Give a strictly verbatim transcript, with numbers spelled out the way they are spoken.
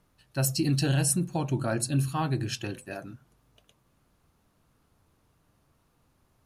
dass die Interessen Portugals in Frage gestellt werden.